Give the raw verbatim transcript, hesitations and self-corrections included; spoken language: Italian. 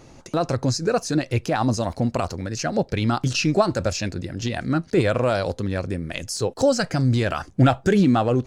L'altra considerazione è che Amazon ha comprato, come dicevamo prima, il cinquanta per cento di M G M per otto miliardi e mezzo. Cosa cambierà? Una prima valutazione